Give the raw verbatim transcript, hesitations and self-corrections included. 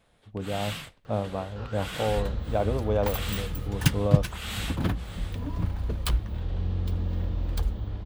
国家，呃，完，然后亚洲的国家的什么，我除了。